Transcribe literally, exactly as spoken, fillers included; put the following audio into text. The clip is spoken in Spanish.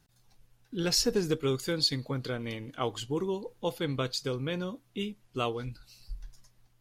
Las sedes de producción se encuentran en Augsburgo, Offenbach del Meno y Plauen.